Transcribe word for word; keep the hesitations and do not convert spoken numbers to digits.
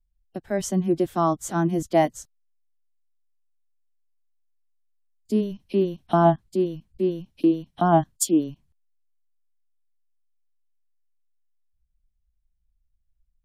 A person who defaults on his debts. D E A D B E A T